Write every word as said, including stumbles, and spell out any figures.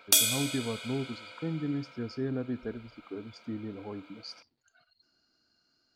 ja naudivad looduses kõndimist ja seeläbi tervisliku elustiili hoidmist.